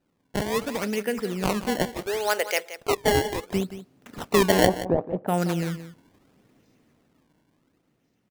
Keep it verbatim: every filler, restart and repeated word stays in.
And also the Americans will mention as they don't want the temptation to stabilize the economy.